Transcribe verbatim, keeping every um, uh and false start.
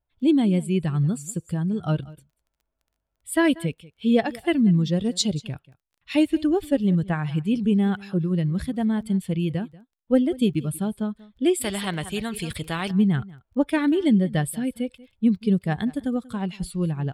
لما يزيد عن نصف سكان الأرض. سايتك هي أكثر من مجرد شركة، حيث توفر لمتعهدي البناء حلولاً وخدمات فريدة، والتي ببساطة ليس لها مثيل في قطاع البناء. وكعميل لدى سايتك يمكنك أن تتوقع الحصول على